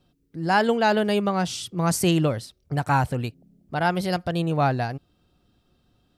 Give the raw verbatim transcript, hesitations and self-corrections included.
lalong-lalo na yung mga, mga sailors na Catholic. Marami silang paniniwala